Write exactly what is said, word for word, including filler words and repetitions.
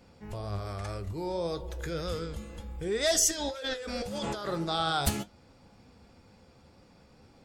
Погодка весела ли муторна,